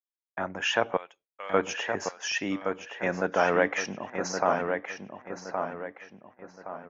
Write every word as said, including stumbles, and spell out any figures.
And the shepherd urged his sheep in the direction of the sun.